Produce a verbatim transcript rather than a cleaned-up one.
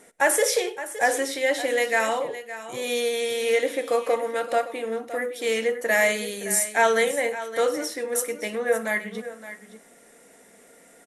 Assisti, assisti, achei legal. E ele ficou como meu top um porque ele traz, além, né, de todos os filmes que tem o Leonardo